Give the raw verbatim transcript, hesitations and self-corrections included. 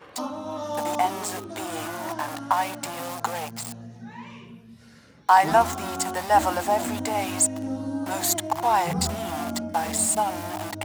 ends of being and ideal grace. I love thee to the level of every day's most quiet need, thy sun